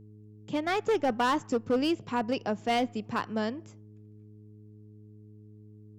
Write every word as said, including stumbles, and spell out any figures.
Can I take a bus to Police Public Affairs Department?